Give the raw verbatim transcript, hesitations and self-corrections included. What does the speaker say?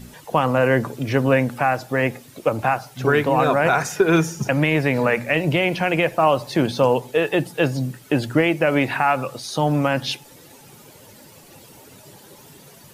Quan Leonard dribbling, fast break, um, pass to Breaking Galan, up right? passes. Amazing, like and getting trying to get fouls too. So it, it's it's it's great that we have so much